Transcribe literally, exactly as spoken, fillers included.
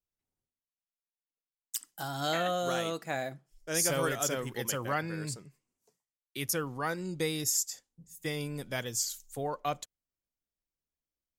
Oh, right. Okay. I think so I've heard it's other a, people it's make a that run, comparison. It's a run-based thing that is for up to